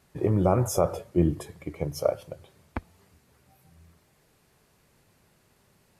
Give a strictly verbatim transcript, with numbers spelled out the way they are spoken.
Im Landsat-Bild gekennzeichnet.